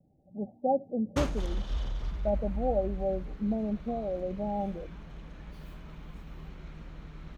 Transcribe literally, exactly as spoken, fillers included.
with such intensity that the boy was momentarily blinded.